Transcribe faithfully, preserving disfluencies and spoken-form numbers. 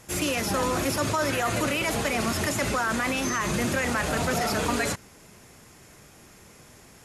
Sí, eso, eso podría ocurrir. Esperemos que se pueda manejar dentro del marco del proceso de conversación.